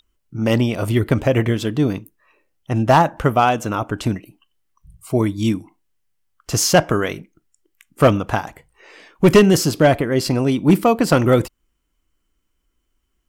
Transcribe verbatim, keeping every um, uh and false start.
many of your competitors are doing. And that provides an opportunity for you to separate from the pack. Within This Is Bracket Racing Elite, we focus on growth